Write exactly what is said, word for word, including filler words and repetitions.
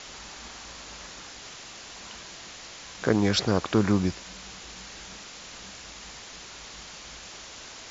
Конечно, а кто любит?